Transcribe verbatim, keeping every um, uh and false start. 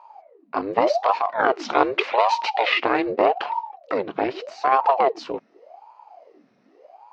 Am westlichen Ortsrand fließt die Steinbeck, ein rechts weiterer Zufluss.